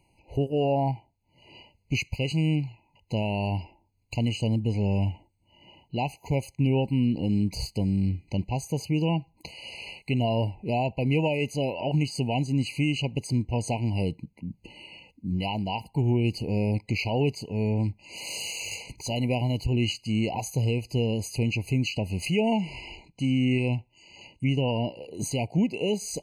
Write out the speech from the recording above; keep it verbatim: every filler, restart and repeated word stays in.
Horror besprechen. Da kann ich dann ein bisschen Lovecraft nerden und dann, dann passt das wieder. Genau, ja, bei mir war jetzt auch nicht so wahnsinnig viel. Ich habe jetzt ein paar Sachen halt ja, nachgeholt, äh, geschaut. Äh, das eine wäre natürlich die erste Hälfte Stranger Things Staffel vier, die wieder sehr gut ist,